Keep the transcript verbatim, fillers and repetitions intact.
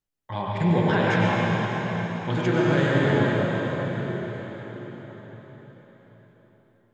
哦，偏左派是吗？我在这边会有